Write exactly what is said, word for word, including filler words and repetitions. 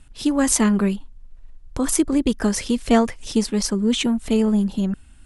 He was angry, possibly because he felt his resolution failing him.